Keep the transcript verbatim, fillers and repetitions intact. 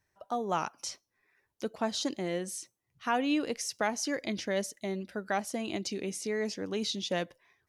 a lot. The question is, how do you express your interest in progressing into a serious relationship